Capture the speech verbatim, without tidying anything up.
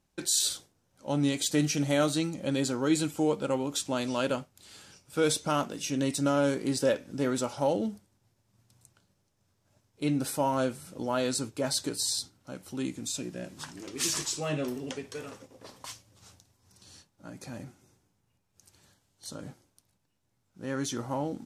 It's on the extension housing, and there's a reason for it that I will explain later. The first part that you need to know is that there is a hole in the five layers of gaskets. Hopefully you can see that. Let me just explain it a little bit better. Okay, so there is your hole.